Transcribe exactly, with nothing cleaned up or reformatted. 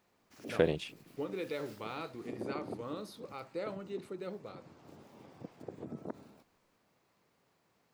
Diferente. Não. Quando ele é derrubado, eles avançam até onde ele foi derrubado.